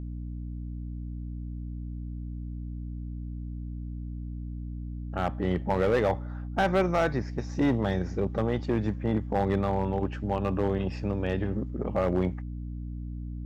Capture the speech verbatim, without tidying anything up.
Ah, ping-pong é legal. Ah, é verdade, esqueci, mas eu também tive de ping-pong no, no último ano do ensino médio. Eu